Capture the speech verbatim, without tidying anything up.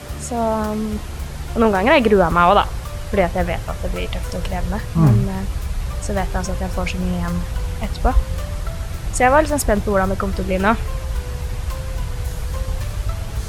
Så um, og noen ganger jeg gruer meg også da, fordi at jeg vet at det blir tøft og krevende, mm. men uh, så vet jeg altså at jeg får så mye igjen etterpå. Så jeg var liksom spent på hvordan det kom til å bli nå.